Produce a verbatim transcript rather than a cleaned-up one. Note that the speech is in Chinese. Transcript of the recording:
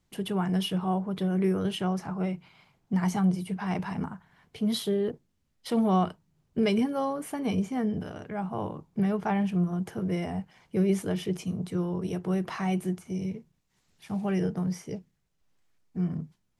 出去玩的时候或者旅游的时候才会拿相机去拍一拍嘛。平时生活每天都三点一线的，然后没有发生什么特别有意思的事情，就也不会拍自己生活里的东西。嗯。